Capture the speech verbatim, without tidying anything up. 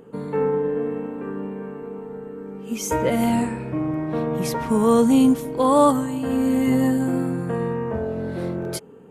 He's there, he's pulling for you.